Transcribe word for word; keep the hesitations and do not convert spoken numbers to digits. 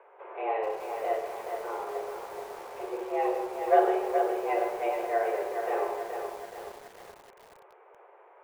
And that, um, you can't really, really can't stand very, no, no.